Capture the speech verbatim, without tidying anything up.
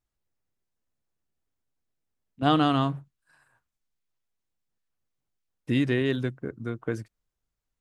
Não, não, não. Tirei ele do, co- do coisa.